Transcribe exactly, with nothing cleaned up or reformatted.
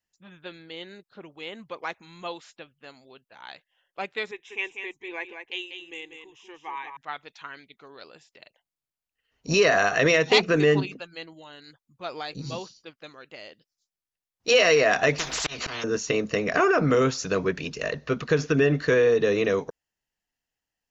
the men could win, but like most of them would die. Like there's a chance there'd be like like eight men who survive by the time the gorilla's dead. Yeah, I mean, I think the men the men won, but like most of them are dead. Yeah, yeah, I could see kind of the same thing. I don't know, most of them would be dead, but because the men could, uh, you know,